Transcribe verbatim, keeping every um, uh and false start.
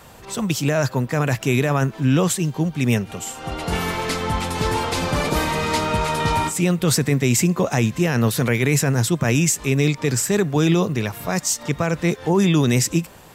son vigiladas con cámaras que graban los incumplimientos. ciento setenta y cinco haitianos regresan a su país en el tercer vuelo de la F A C H que parte hoy lunes y